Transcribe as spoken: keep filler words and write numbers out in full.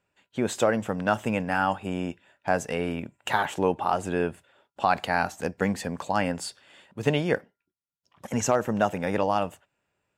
he was starting from nothing, and now he has a cash flow positive podcast that brings him clients within a year. And he started from nothing. I get a lot of